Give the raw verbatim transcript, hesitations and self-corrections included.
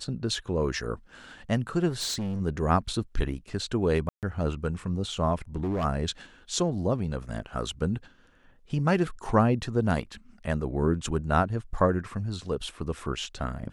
reluctant disclosure, and could have seen the drops of pity kissed away by her husband from the soft blue eyes, so loving of that husband, he might have cried to the night, and the words would not have parted from his lips for the first time.